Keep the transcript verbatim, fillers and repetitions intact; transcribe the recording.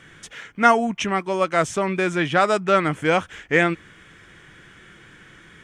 Na última colocação desejada, Danafer.